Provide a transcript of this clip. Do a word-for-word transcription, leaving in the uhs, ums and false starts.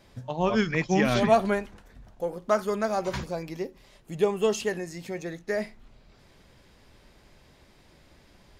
Abi net ya. Kusura bakmayın. Korkutmak zorunda kaldı Furkangil'i. Videomuza hoş geldiniz ilk öncelikle.